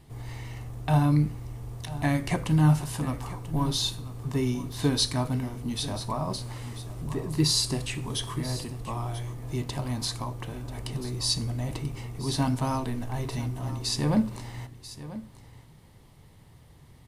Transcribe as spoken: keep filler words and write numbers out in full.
Um, uh, Captain Arthur Phillip was the first governor of New South Wales. Th this statue was created by the Italian sculptor Achille Simonetti. It was unveiled in eighteen ninety-seven.